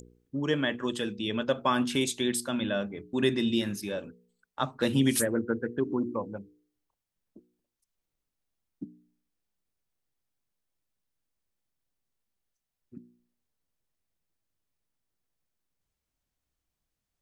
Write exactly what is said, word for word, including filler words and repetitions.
पूरे मेट्रो चलती है, मतलब पांच छह स्टेट्स का मिला के पूरे दिल्ली एनसीआर में आप कहीं भी ट्रेवल कर सकते हो, कोई प्रॉब्लम।